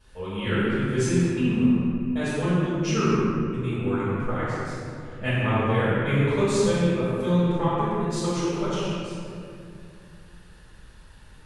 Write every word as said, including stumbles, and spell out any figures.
All year, he visited England as one of the jury in the awarding of prizes, and while there, made a close study of philanthropic and social questions.